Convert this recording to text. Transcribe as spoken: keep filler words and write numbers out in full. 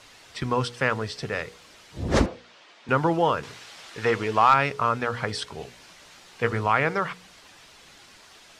to most families today. Number one, they rely on their high school. They rely on their